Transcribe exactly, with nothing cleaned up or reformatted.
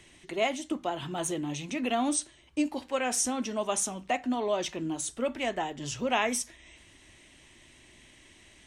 crédito para armazenagem de grãos, incorporação de inovação tecnológica nas propriedades rurais